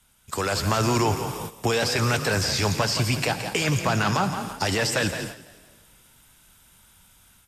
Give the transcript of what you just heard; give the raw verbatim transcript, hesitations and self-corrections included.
Nicolás Maduro puede hacer una transición pacífica en Panamá. Allá está el